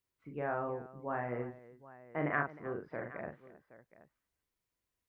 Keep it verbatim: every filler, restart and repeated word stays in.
C O was an absolute circus.